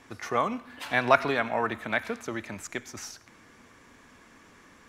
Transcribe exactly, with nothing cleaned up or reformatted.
the drone. And luckily, I'm already connected, so we can skip this